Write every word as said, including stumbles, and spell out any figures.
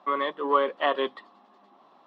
minute were added.